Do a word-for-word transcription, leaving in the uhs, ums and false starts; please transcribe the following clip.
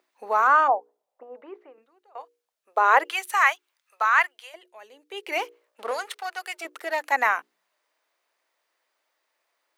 Wow, PV Sindhu ᱫᱚ ᱵᱟᱨ ᱜᱮᱥᱟᱭ ᱵᱟᱨ ᱜᱮᱞ ᱚᱞᱤᱢᱯᱤᱠ ᱨᱮ ᱵᱨᱳᱧᱡ ᱯᱚᱫᱚᱠᱮ ᱡᱤᱛᱠᱟᱹᱨ ᱟᱠᱟᱱᱟ ᱾